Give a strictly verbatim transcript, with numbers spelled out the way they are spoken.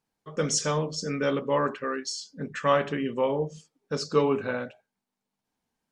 themselves in their laboratories and try to evolve as Gold had.